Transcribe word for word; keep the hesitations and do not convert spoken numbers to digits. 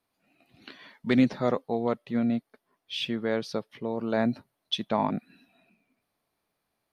Beneath her overtunic she wears a floor-length chiton.